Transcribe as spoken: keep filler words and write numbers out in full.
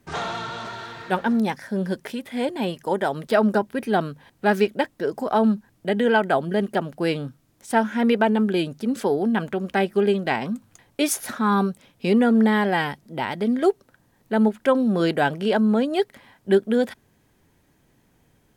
Đoạn âm nhạc hừng hực khí thế này cổ động cho ông Gough Whitlam và việc đắc cử của ông đã đưa lao động lên cầm quyền. Sau hai mươi ba năm liền chính phủ nằm trong tay của liên đảng, It's Time, hiểu nôm na là đã đến lúc, là một trong mười đoạn ghi âm mới nhất được đưa